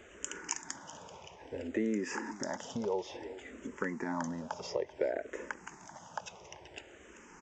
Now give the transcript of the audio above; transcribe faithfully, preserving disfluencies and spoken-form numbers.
And these back heels you bring down, leave just like that.